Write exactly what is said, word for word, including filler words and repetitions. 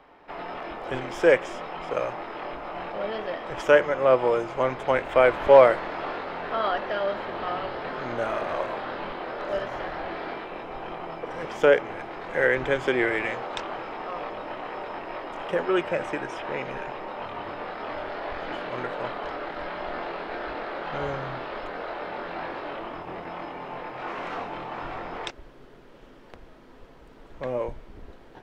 in six. So. What is it? Excitement level is one point five four. Oh, I thought it was the bottom. No. What is it? Excitement or intensity rating. Oh. Can't really can't see the screen either. It's wonderful. Um. Oh.